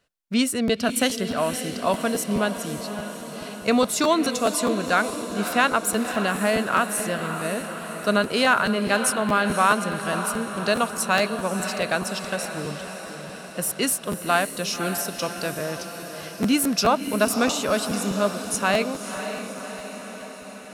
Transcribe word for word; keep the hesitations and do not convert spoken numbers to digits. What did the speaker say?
wie es in mir tatsächlich aussieht, auch wenn es niemand sieht. Emotionen, Situationen, Gedanken, die fernab sind von der heilen Arztserienwelt, sondern eher an den ganz normalen Wahnsinn grenzen und dennoch zeigen, warum sich der ganze Stress lohnt. Es ist und bleibt der schönste Job der Welt. In diesem Job, und das möchte ich euch in diesem Hörbuch zeigen,